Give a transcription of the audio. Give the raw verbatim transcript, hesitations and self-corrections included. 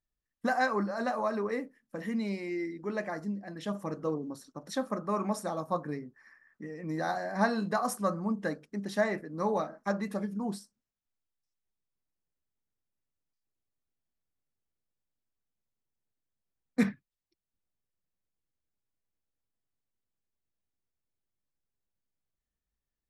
لا اقول لا، وقال له ايه، فالحين يقول لك عايزين ان نشفر الدوري المصري. طب تشفر الدوري المصري على فجر ايه؟ يعني هل ده اصلا منتج انت شايف ان هو حد يدفع فيه فلوس؟